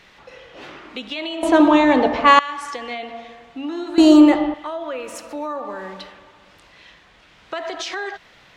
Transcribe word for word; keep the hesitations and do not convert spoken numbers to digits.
Beginning somewhere in the past and then moving always forward. But the church